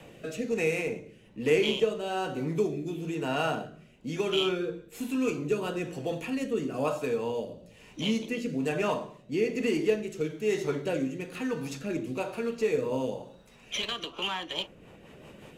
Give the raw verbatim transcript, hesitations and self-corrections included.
최근에 레이저나 냉동 웅구술이나 이거를 수술로 인정하는 법원 판례도 나왔어요. 이 뜻이 뭐냐면 얘들이 얘기한 게 절대 절대 요즘에 칼로 무식하게 누가 칼로 째요. 제가 녹음하는데